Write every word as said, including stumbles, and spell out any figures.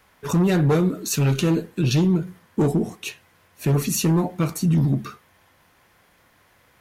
C'est le premier album sur lequel Jim O'Rourke fait officiellement partie du groupe.